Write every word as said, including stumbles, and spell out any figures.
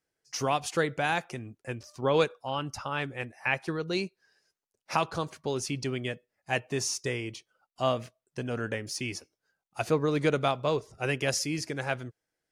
drop straight back and, and throw it on time and accurately, how comfortable is he doing it at this stage of the Notre Dame season? I feel really good about both. I think S C is going to have